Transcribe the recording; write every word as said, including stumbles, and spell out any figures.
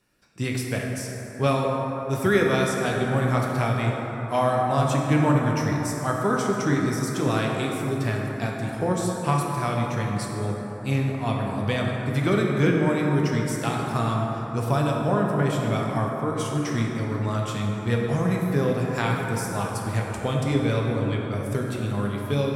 The expense. Well, the three of us at Good Morning Hospitality are launching Good Morning Retreats. Our first retreat is this July eighth through the tenth at the Horse Hospitality Training School in Auburn, Alabama. If you go to good morning retreats dot com, you'll find out more information about our first retreat that we're launching. We have already filled half the slots. We have twenty available and we have about thirteen already filled.